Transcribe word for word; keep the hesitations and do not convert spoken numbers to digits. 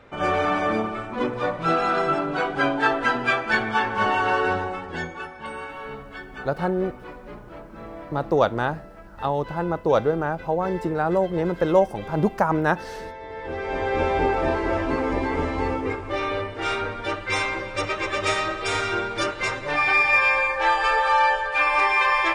แล้วท่านมาตรวจไหมเอาท่านมาตรวจด้วยไหมเพราะว่าจริงๆแล้วโรคนี้มันเป็นโรคของพันธุกรรมนะ